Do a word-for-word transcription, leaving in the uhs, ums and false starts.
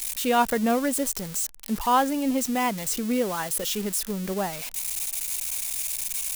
She offered no resistance, and pausing in his madness he realized that she had swooned away.